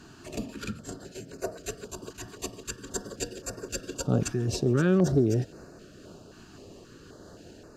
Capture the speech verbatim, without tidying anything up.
like this around here.